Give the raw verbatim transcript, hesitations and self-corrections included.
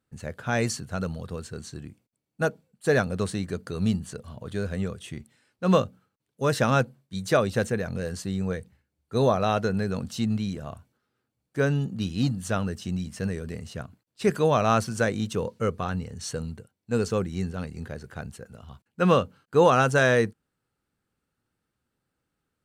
才开始他的摩托车之旅。那这两个都是一个革命者，我觉得很有趣。那么我想要比较一下这两个人，是因为格瓦拉的那种经历啊，跟李应章的经历真的有点像。切格瓦拉是在一九二八年生的，那个时候李应章已经开始看诊了哈。那么格瓦拉在